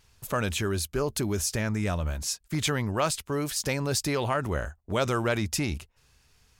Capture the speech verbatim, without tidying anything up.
Furniture is built to withstand the elements, featuring rust-proof stainless steel hardware, weather-ready teak,